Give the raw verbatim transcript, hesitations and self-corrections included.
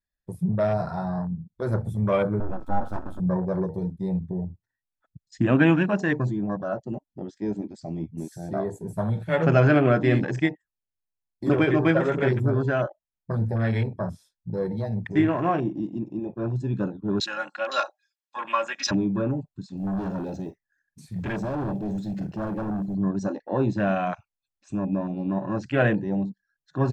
Acostumbra a, pues acostumbra a verlo en la casa, acostumbra a jugarlo todo el tiempo. Sí, aunque yo creo que se conseguir más barato, ¿no? La verdad es que doscientos está muy, muy Sí, exagerado. es- está muy O sea, caro. tal vez en alguna tienda. Y, Es que y no lo puede, que no puede tal vez justificar que el juego revisan sea. con el tema de Game Pass, deberían Sí, incluir. no, no, y, y, y no puede justificar que el juego sea tan caro. O sea, por más de que sea muy bueno, pues si un juego sale hace Sí, tres años, no puede justificar que valga lo mismo que uno que sale hoy. O sea, pues no, no, no, no es equivalente, digamos. Es como